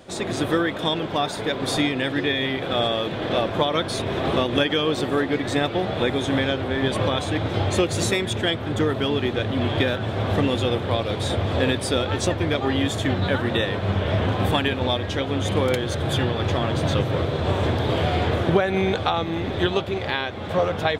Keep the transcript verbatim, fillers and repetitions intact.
Plastic is a very common plastic that we see in everyday uh, uh, products. Uh, Lego is a very good example. Legos are made out of A B S plastic, so it's the same strength and durability that you would get from those other products, and it's uh, it's something that we're used to every day. You find it in a lot of children's toys, consumer electronics, and so forth. When um, you're looking at prototype